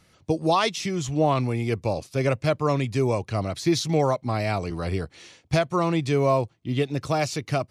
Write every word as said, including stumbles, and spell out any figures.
But why choose one when you get both? They got a pepperoni duo coming up. See, this is more up my alley right here. Pepperoni duo, you're getting the classic cup.